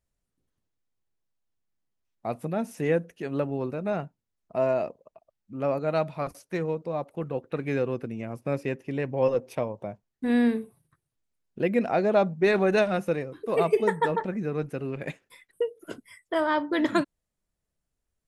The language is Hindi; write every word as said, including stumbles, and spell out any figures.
हाँ तो ना सेहत के मतलब बोलते हैं ना, अ, मतलब अगर आप हंसते हो तो आपको डॉक्टर की जरूरत नहीं है, हंसना सेहत के लिए बहुत अच्छा होता है। हम्म। लेकिन अगर आप बेवजह हंस रहे हो तो आपको डॉक्टर की जरूरत जरूर है। तब आपको